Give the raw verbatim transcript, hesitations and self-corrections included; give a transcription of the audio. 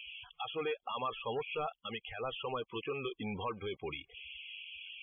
আসলে আমার সমস্যা, আমি খেলার সময় প্রচন্ড ইনভলভড হয়ে পড়ি।